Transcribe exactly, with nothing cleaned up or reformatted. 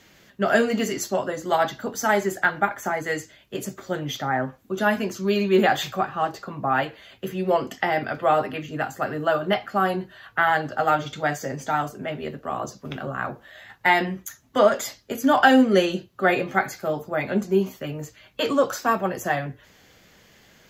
Not only does it support those larger cup sizes and back sizes, it's a plunge style, which I think is really, really actually quite hard to come by if you want um, a bra that gives you that slightly lower neckline and allows you to wear certain styles that maybe other bras wouldn't allow. Um, but it's not only great and practical for wearing underneath things, it looks fab on its own.